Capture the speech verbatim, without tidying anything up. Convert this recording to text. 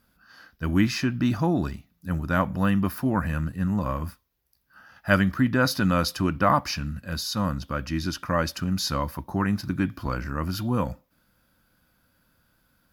that we should be holy and without blame before him in love, having predestined us to adoption as sons by Jesus Christ to himself, according to the good pleasure of his will.